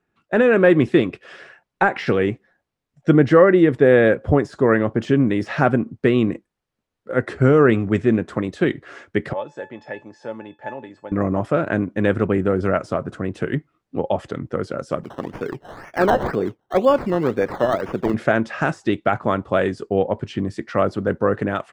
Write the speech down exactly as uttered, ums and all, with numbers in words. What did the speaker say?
And then it made me think, actually, the majority of their point scoring opportunities haven't been occurring within the twenty-two because they've been taking so many penalties when they're on offer, and inevitably those are outside the twenty-two. Well, often those are outside the twenty-two. And actually, a large number of their tries have been fantastic backline plays or opportunistic tries where they've broken out